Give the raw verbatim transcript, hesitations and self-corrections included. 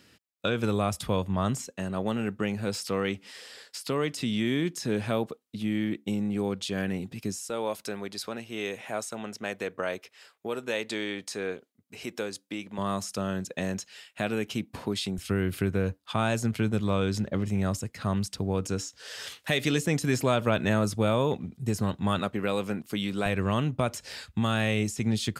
over the last twelve months, and I wanted to bring her story story to you to help you in your journey, because so often we just want to hear how someone's made their break. What do they do to hit those big milestones, and how do they keep pushing through, through the highs and through the lows and everything else that comes towards us. Hey, if you're listening to this live right now as well, this might not be relevant for you later on, but my signature